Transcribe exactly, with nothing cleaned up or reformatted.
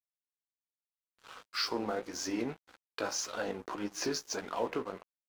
schon mal gesehen, dass ein Polizist sein Auto beim